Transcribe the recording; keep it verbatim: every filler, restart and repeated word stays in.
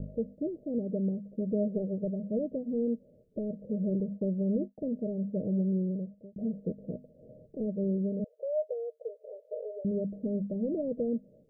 ستین سند مکتوب حقوق بشر جهان در چهل و سومین کنفرانس عمومی یونسکو تصویب شد. اعضای یونسکو در کنفرانس عمومی پانزدهم آبان